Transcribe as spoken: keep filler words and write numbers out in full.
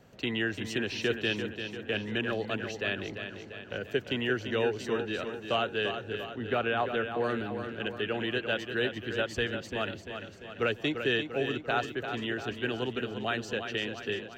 fifteen years, we've seen a shift in, in mineral understanding. Uh, fifteen years ago, it was sort of the thought that we've got it out there for them, and, and if they don't eat it, that's great because that's saving us money. But I think that over the past fifteen years, there's been a little bit of a mindset change that